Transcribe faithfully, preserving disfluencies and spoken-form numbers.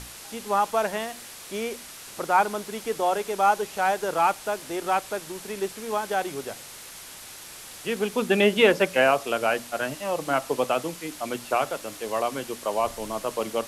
चित वहां पर हैं कि प्रधानमंत्री के दौरे के बाद शायद रात तक, देर रात तक दूसरी लिस्ट भी वहां जारी हो जाए। जी बिल्कुल दिनेश जी, ऐसे कयास लगाए जा रहे हैं और मैं आपको बता दूं कि अमित शाह का दंतेवाड़ा में जो प्रवास होना था, परिवर्तन